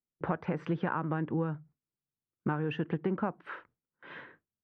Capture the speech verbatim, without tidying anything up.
Potthässliche Armbanduhr. Mario schüttelt den Kopf.